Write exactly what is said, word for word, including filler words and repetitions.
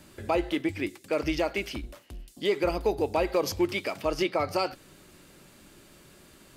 Bike की बिक्री कर दी जाती थी। ये ग्राहकों को बाइक और स्कूटी का फर्जी कागजात